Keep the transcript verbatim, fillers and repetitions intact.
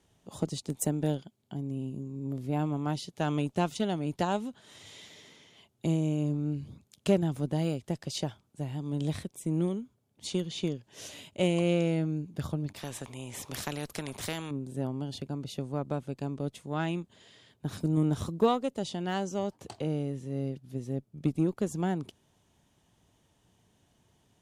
בחודש דצמבר אני מביאה ממש את המיטב של המיטב. כן, העבודה היא הייתה קשה. זה היה מלאכת סינון, שיר שיר. בכל מקרה, אז אני שמחה להיות כאן איתכם. זה אומר שגם בשבוע הבא וגם בעוד שבועיים אנחנו נחגוג את השנה הזאת, וזה בדיוק הזמן.